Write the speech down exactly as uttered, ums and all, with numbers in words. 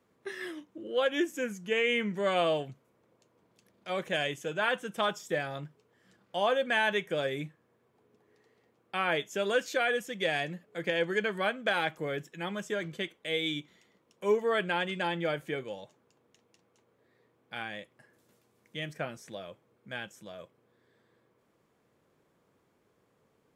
What is this game, bro? Okay, so that's a touchdown. Automatically. Alright, so let's try this again. Okay, we're going to run backwards, and I'm going to see if I can kick a over a ninety-nine yard field goal. Alright. Game's kind of slow. Mad slow.